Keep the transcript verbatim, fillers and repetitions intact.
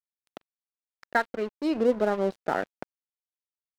Как пройти игру Бравл Старс.